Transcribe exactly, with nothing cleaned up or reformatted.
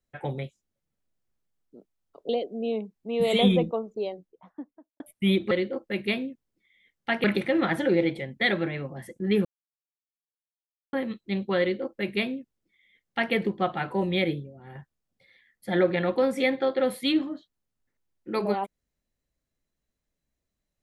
comer. Le, ni, niveles sí, de conciencia. Sí, perritos pequeños. Porque es que mi mamá se lo hubiera hecho entero, pero mi papá dijo en, en cuadritos pequeños para que tu papá comiera. Y yo, ah. O sea, lo que no consienta otros hijos, lo no,